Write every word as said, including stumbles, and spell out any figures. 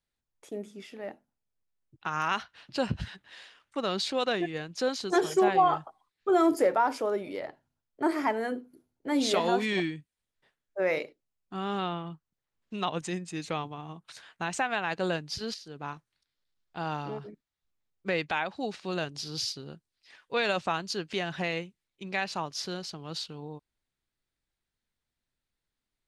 听提示了呀。啊，这不能说的语言，真实那存在语言，说话不能用嘴巴说的语言，那它还能，那语言还有什么？手语。对，嗯，脑筋急转弯。来，下面来个冷知识吧。呃，嗯，美白护肤冷知识，为了防止变黑，应该少吃什么食物？